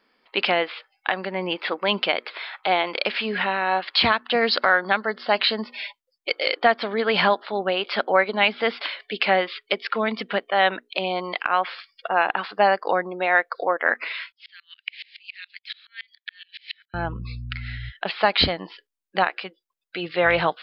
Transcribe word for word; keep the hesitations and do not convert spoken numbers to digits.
because I'm going to need to link it. And if you have chapters or numbered sections, that's a really helpful way to organize this, because it's going to put them in alph uh, alphabetic or numeric order. So if you have a ton of, um, of sections, that could be very helpful.